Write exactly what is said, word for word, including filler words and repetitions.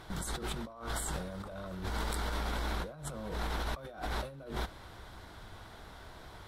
description box, and um, yeah, so, oh yeah, and I